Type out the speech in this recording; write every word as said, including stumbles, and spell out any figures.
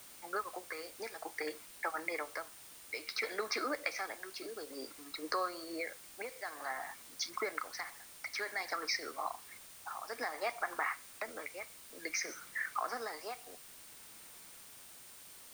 trong nước và quốc tế, nhất là quốc tế trong vấn đề đồng tâm. Về cái chuyện lưu trữ, tại sao lại lưu trữ? Bởi vì chúng tôi biết rằng là chính quyền cộng sản trước nay trong lịch sử họ họ rất là ghét văn bản, rất là ghét lịch sử, họ rất là ghét